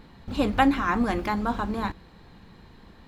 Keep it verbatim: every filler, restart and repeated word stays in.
เห็นปัญหาเหมือนกันป่ะครับเนี่ย